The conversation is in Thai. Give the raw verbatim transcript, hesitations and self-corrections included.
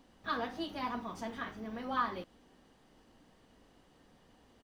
อ้าวแล้วที่แกทำของฉันหายฉันยังไม่ว่าเลย